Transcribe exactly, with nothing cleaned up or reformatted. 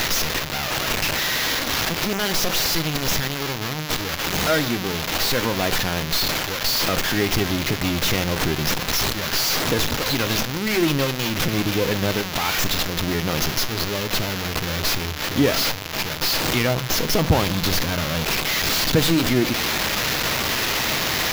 think about, like, the amount of stuff sitting in this tiny little room. Yeah. Arguably, several lifetimes yes. of creativity could be channeled through these things. Yes. There's, you know, there's really no need for me to get another box that just makes weird noises. There's a lot of time right there, I see. Yes. Yes. You know, so at some point you just gotta, like, especially if you're...